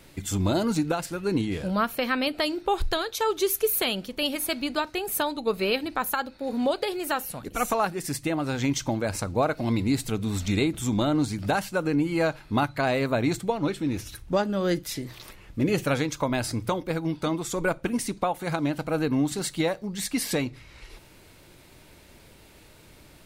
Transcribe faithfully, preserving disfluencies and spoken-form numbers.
Direitos Humanos e da Cidadania. Uma ferramenta importante é o Disque cem, que tem recebido a atenção do governo e passado por modernizações. E para falar desses temas, a gente conversa agora com a ministra dos Direitos Humanos e da Cidadania, Macaé Evaristo. Boa noite, ministra. Boa noite. Ministra, a gente começa então perguntando sobre a principal ferramenta para denúncias, que é o Disque cem.